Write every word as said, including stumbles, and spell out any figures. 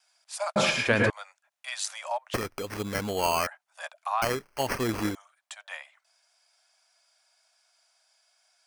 Such, gentlemen, is the object of the memoir that I offer you today.